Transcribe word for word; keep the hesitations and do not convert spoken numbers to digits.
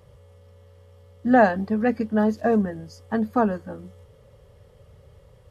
Learn to recognize omens and follow them.